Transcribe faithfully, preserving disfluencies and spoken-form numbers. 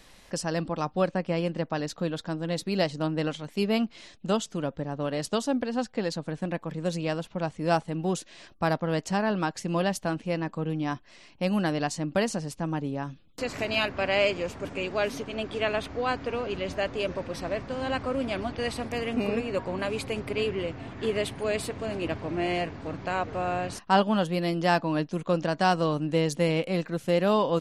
que salen por la puerta que hay entre Palesco y los Cantones Village, donde los reciben dos touroperadores, dos empresas que les ofrecen recorridos guiados por la ciudad en bus para aprovechar al máximo la estancia en A Coruña. En una de las empresas está María. Es genial para ellos, porque igual se tienen que ir a las cuatro y les da tiempo pues a ver toda La Coruña, el Monte de San Pedro incluido, con una vista increíble, y después se pueden ir a comer por tapas. Algunos vienen ya con el tour contratado desde el crucero,